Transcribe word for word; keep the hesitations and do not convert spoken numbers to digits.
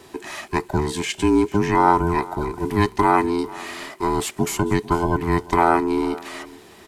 jako zjištění požáru, jako odvětrání, způsoby toho odvětrání,